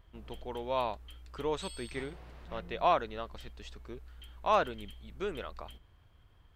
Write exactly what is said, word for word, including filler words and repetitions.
のところは、クローショットいける？ちょっと待って、アール になんかセットしとく。アール にブーメランか。